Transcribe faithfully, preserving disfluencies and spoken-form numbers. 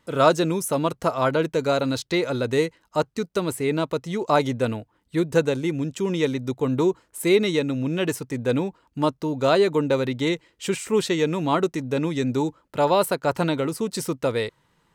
ರಾಜನು ಸಮರ್ಥ ಆಡಳಿತಗಾರನಷ್ಟೇ ಅಲ್ಲದೆ ಅತ್ಯುತ್ತಮ ಸೇನಾಪತಿಯೂ ಆಗಿದ್ದನು, ಯುದ್ಧದಲ್ಲಿ ಮುಂಚೂಣಿಯಲ್ಲಿದ್ದುಕೊಂಡು ಸೇನೆಯನ್ನು ಮುನ್ನಡೆಸುತ್ತಿದ್ದನು ಮತ್ತು ಗಾಯಗೊಂಡವರಿಗೆ ಶುಶ್ರೂಷೆಯನ್ನೂ ಮಾಡುತ್ತಿದ್ದನು ಎಂದು ಪ್ರವಾಸ ಕಥನಗಳು ಸೂಚಿಸುತ್ತವೆ.